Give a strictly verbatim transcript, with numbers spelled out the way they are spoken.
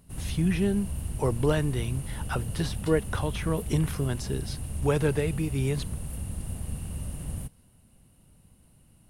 fusion or blending of disparate cultural influences, whether they be the inspiration